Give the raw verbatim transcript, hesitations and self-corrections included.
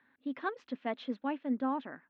He comes to fetch his wife and daughter.